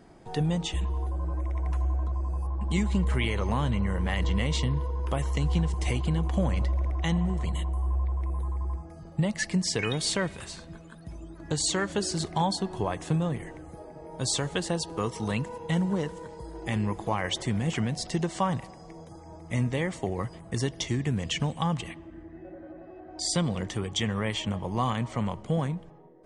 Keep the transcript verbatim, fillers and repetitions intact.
dimension. You can create a line in your imagination by thinking of taking a point and moving it. Next, consider a surface. A surface is also quite familiar. A surface has both length and width and requires two measurements to define it, and therefore is a two-dimensional object. Similar to a generation of a line from a point,